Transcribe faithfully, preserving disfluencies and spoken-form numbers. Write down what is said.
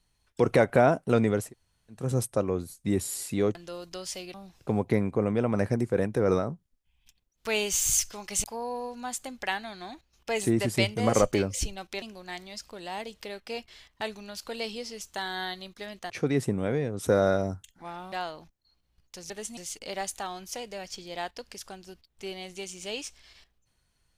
Porque acá la universidad entras hasta los dieciocho, Cuando doce gra- como que en Colombia lo manejan diferente, ¿verdad? Pues como que se un poco más temprano, ¿no? Pues Sí, sí, sí, es depende de más si, te- rápido. si no pierdes ningún año escolar y creo que algunos colegios están implementando ocho diecinueve, o sea, wow, grado. Entonces era hasta once de bachillerato, que es cuando tienes dieciséis,